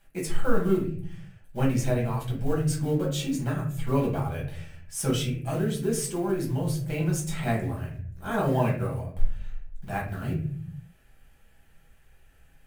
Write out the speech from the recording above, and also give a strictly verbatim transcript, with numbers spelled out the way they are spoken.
It's her movie. Wendy's heading off to boarding school, but she's not thrilled about it. So she utters this story's most famous tagline, "I don't want to grow up." That night,